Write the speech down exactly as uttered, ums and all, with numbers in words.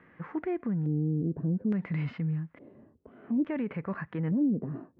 후배분이 이 방송을 들으시면 다 해결이 될 것 같기는 합니다.